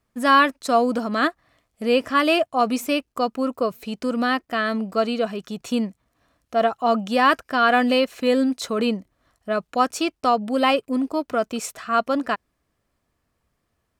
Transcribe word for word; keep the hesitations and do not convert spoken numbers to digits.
दुई हजार चौधमा, रेखाले अभिषेक कपुरको फितुरमा काम गरिरहेकी थिइन् तर अज्ञात कारणले फिल्म छोडिन् र पछि तब्बूलाई उनको प्रतिस्थापनका